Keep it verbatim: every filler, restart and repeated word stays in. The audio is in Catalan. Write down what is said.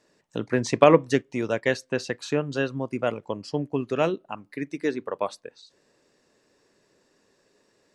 El principal objectiu d'aquestes seccions és motivar el consum cultural amb crítiques i propostes.